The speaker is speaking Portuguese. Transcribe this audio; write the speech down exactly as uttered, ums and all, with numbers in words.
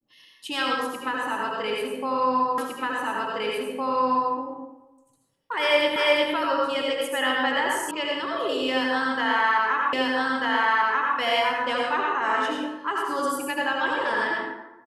Tinha outros que passavam três e pouco, que passava três e pouco. Aí ele, ele falou que ia ter que esperar um pedacinho, que ele não ia andar, ia andar a pé até o Partage às duas e cinquenta da manhã, né?